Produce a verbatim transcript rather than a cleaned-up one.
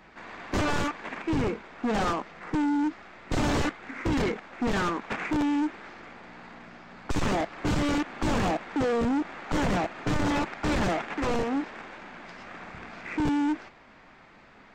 四九七，四九七，二二零二二零七。